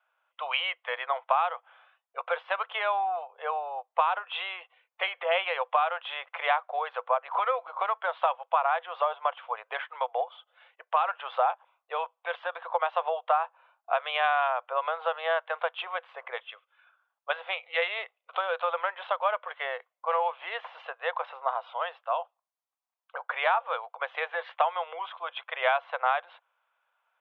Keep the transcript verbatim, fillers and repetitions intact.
Twitter e não paro, eu percebo que eu, eu paro de ter ideia, eu paro de criar coisa. Eu paro, e quando eu, quando eu pensar, vou parar de usar o smartphone, deixo no meu bolso e paro de usar, eu percebo que começa a voltar a minha, pelo menos a minha tentativa de ser criativo. Mas enfim, e aí, eu tô, eu tô lembrando disso agora porque quando eu ouvi esse C D com essas narrações e tal, eu criava, eu comecei a exercitar o meu músculo de criar cenários